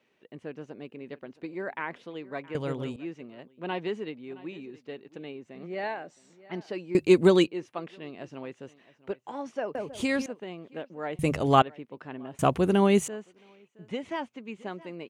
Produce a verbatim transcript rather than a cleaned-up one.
and so it doesn't make any difference. But you're actually regularly using it. When I visited you, we used it. It's amazing. Yes. And so you, it really is functioning as an oasis. But also, here's the thing that where I think a lot of people kind of mess up with an oasis. This has to be something that